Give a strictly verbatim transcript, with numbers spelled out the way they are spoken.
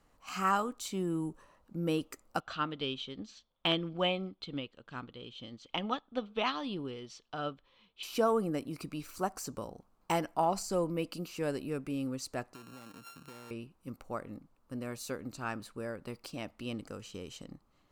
how to make accommodations and when to make accommodations, and what the value is of showing that you could be flexible and also making sure that you're being respected when it's very important, when there are certain times where there can't be a negotiation.